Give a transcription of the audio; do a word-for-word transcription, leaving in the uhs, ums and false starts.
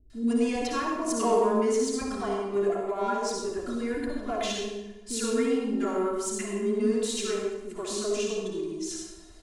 When the attack was over, Missus McLean would arise with a clear complexion, serene nerves, and renewed strength for social duties.